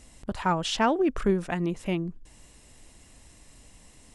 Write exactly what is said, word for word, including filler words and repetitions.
But how shall we prove anything?